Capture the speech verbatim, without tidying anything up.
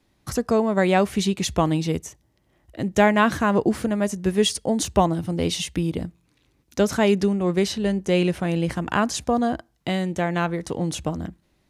achterkomen waar jouw fysieke spanning zit. En daarna gaan we oefenen met het bewust ontspannen van deze spieren. Dat ga je doen door wisselend delen van je lichaam aan te spannen en daarna weer te ontspannen.